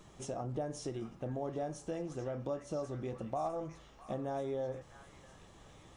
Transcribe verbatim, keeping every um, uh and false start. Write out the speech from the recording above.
On density, the more dense things, the red blood cells will be at the bottom, and now you're